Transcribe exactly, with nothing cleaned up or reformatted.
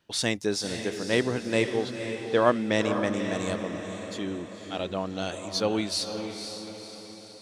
Saint is in a different neighborhood in Naples. There are many, many, many of them to Maradona. He's always